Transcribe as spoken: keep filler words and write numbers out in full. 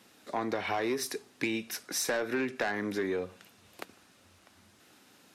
On the highest peaks several times a year.